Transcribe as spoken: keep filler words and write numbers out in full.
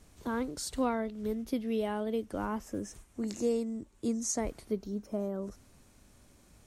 Thanks to our augmented reality glasses, we gain insight to the details.